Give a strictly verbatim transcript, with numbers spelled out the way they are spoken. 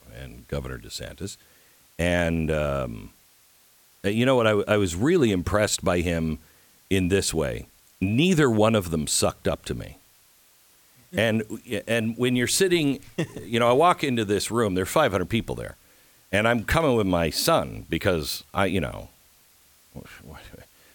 and Governor DeSantis. And um, you know what? I, I was really impressed by him in this way. Neither one of them sucked up to me. And and when you're sitting, you know, I walk into this room, there are five hundred people there, and I'm coming with my son because I, you know,